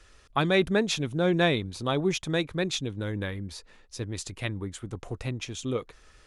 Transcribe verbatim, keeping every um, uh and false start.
"I made mention of no names, and I wish to make mention of no names," said Mister Kenwigs with a portentous look.